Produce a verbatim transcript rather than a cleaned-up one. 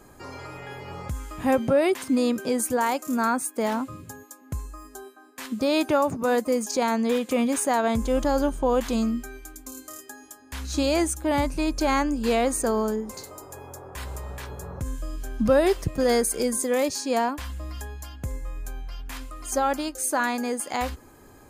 Her birth name is like Nastya. Date of birth is January twenty-seventh, two thousand fourteen. She is currently ten years old. Birthplace is Russia. Zodiac sign is Aquarius.